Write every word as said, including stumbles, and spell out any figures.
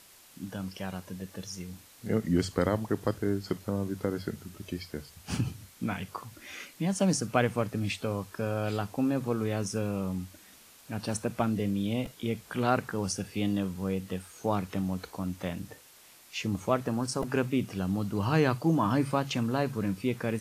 dăm chiar atât de târziu. Eu, eu speram că poate săptămâna viitoare se întâmplă chestia asta. N-ai cum. Mie asta mi se pare foarte mișto, că la cum evoluează această pandemie, e clar că o să fie nevoie de foarte mult content. Și foarte mult s-au grăbit la modul, hai acum, hai facem live-uri în fiecare